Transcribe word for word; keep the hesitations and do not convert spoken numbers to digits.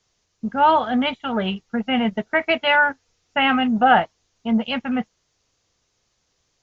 Gull initially presented the cricketer Salman Butt in the infamous